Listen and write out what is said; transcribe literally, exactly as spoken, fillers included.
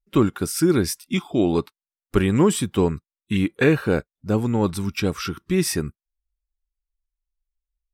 только сырость и холод. Приносит он и эхо давно отзвучавших песен,